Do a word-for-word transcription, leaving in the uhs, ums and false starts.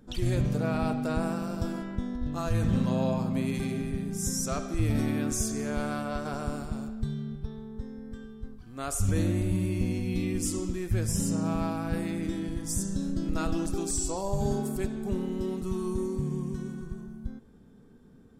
que retrata a enorme sapiência nas leis universais, na luz do sol fecundo.